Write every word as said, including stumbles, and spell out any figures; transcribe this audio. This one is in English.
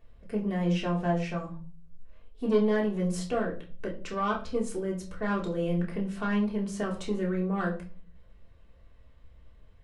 recognized Jean Valjean. He did not even start, but dropped his lids proudly and confined himself to the remark,